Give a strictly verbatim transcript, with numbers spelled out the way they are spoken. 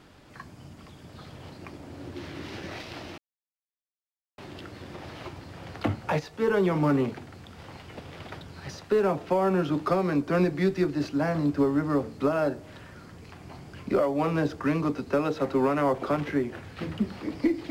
I spit on your money. I spit on foreigners who come and turn the beauty of this land into a river of blood. You are one less gringo to tell us how to run our country.